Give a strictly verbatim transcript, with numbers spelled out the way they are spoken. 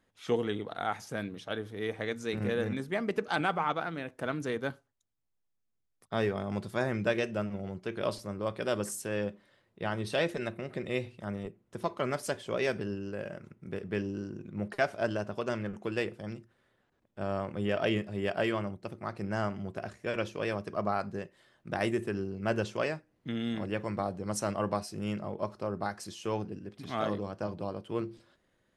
الشغل يبقى احسن، مش عارف ايه، حاجات زي كده امم. نسبيا بتبقى نابعة بقى من الكلام زي ده. ايوه انا متفاهم ده جدا ومنطقي اصلا اللي هو كده، بس آه، يعني شايف انك ممكن ايه يعني تفكر نفسك شويه بال ب- بالمكافاه اللي هتاخدها من الكليه، فاهمني؟ آه، هي أي هي ايوه انا متفق معاك انها متاخره شويه وهتبقى بعد بعيده المدى شويه، امم. وليكن بعد مثلا اربع سنين او اكتر، بعكس الشغل اللي ايوه. بتشتغله هتاخده على طول.